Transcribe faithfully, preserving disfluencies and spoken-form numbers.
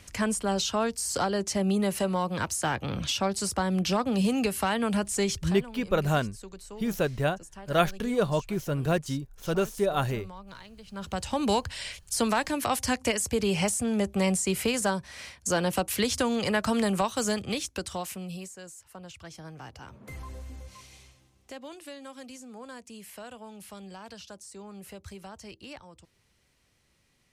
Kanzler Scholz alle Termine für morgen absagen. Scholz ist beim Joggen hingefallen und hat sich Nikki Pradhan ही सध्या राष्ट्रीय hockey संघाची सदस्य आहे. Morgen eigentlich nach Bad Homburg zum Wahlkampfauftakt der S P D Hessen mit Nancy Faeser. Seine Verpflichtungen in der kommenden Woche sind nicht betroffen, hieß es von der Sprecherin weiter. Der Bund will noch in diesem Monat die Förderung von Ladestationen für private E-Autos